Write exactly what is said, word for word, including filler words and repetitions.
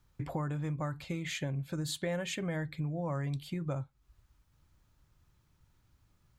port of embarkation for the Spanish-American War in Cuba.